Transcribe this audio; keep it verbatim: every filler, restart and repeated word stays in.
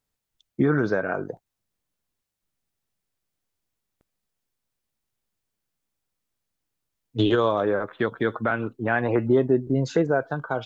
Yürürüz herhalde. Yok yok yok yok ben yani hediye dediğin şey zaten